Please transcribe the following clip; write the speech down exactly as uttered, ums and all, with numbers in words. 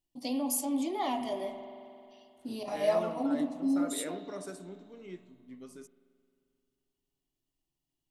não tem noção de nada, né? E aí, É, ao não, longo a do gente não sabe. É um curso, processo muito bonito de você